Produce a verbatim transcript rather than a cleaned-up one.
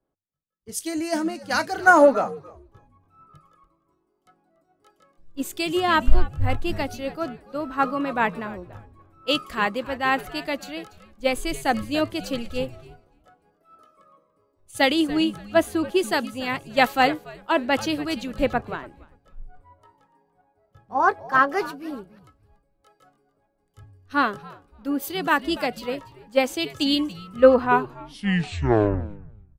इसके लिए हमें क्या करना होगा? इसके लिए आपको घर के कचरे को दो भागों में बांटना होगा। एक खाद्य पदार्थ के कचरे जैसे सब्जियों के छिलके, सड़ी हुई व सूखी सब्जियां या फल और बचे हुए जूठे पकवान। और कागज भी। हाँ, दूसरे बाकी कचरे जैसे टीन, लोहा, शीशा,